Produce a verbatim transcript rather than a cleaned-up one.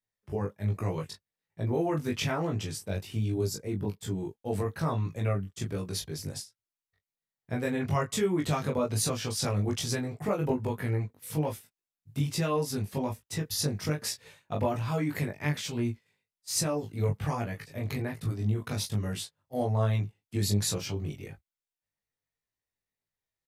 support and grow it? And what were the challenges that he was able to overcome in order to build this business? And then in part two, we talk about The Social Selling, which is an incredible book and full of details and full of tips and tricks about how you can actually sell your product and connect with the new customers online using social media.